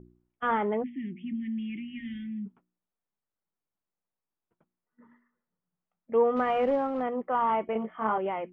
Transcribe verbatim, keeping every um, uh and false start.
อ่านหนังสือพิมพ์วันนี้หรือยังรู้ไหมเรื่องนั้นกลายเป็นข่าวใหญ่